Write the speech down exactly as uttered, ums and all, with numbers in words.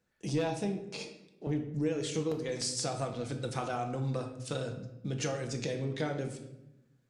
Yeah, I think we really struggled against Southampton. I think they've had our number for majority of the game. We were kind of